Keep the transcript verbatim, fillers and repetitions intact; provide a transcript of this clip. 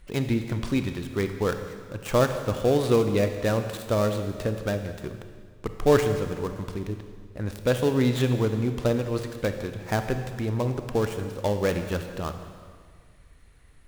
indeed completed his great work, a chart of the whole zodiac down to stars of the tenth magnitude. But portions of it were completed, and the special region where the new planet was expected happened to be among the portions already just done.